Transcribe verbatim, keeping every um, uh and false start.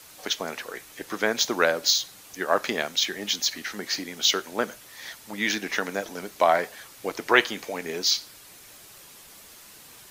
self-explanatory. It prevents the revs, your R P Ms, your engine speed, from exceeding a certain limit. We usually determine that limit by what the breaking point is